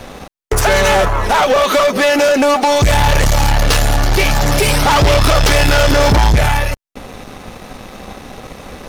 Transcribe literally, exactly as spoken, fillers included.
I woke up in a new Bugatti. I woke up in a new Bugatti.